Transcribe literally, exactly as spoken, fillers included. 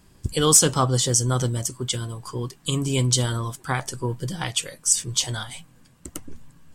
It also publishes another medical journal called Indian Journal of Practical Pediatrics from Chennai.